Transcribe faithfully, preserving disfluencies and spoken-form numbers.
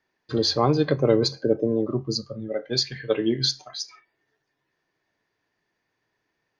Плюс Исландии, которая выступит от имени Группы западноевропейских и других государств.